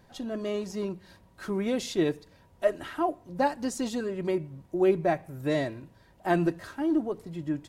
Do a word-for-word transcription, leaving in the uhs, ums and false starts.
Such an amazing career shift, and how that decision that you made way back then, and the kind of work that you do